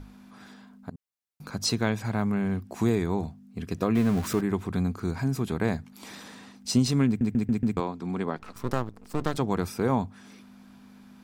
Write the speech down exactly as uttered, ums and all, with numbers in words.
같이 갈 사람을 구해요. 이렇게 떨리는 목소리로 부르는 그 한 소절에 진심을 느끼 눈물이 왈칵 쏟아, 쏟아져 버렸어요.